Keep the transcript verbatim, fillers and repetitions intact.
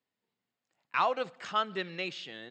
Out of condemnation,